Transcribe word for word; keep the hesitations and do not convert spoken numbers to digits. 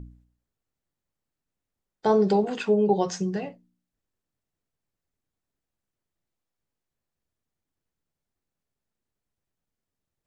나는 너무 좋은 것 같은데?